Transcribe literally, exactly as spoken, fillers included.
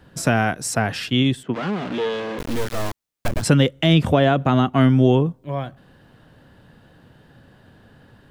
Ça, ça a chié souvent. Le, le genre, la personne est incroyable pendant un mois. Ouais.